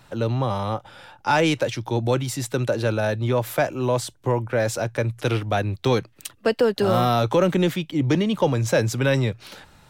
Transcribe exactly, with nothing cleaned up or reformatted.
lemak, air tak cukup, body system tak jalan, your fat loss progress akan terbantut. Betul tu. Ha, korang kena fikir, benda ni common sense sebenarnya.